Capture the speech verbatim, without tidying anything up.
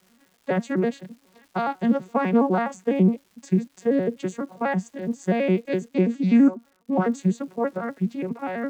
That's your mission. Uh, and the final last thing to, to just request and say is if you want to support the R P G Empire,